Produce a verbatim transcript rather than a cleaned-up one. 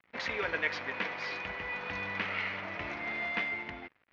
See you in the next videos.